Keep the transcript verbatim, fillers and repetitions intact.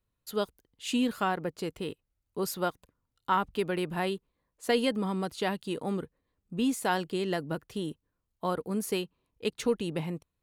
اس وقت شیر خوار بچے تھے اس وقت آپ کے بڑے بھائی سید محمد شاہ کی عمر بیس سال کے لگ بھگ تھی اور ان سے ایک چھوٹی بہن تھی ۔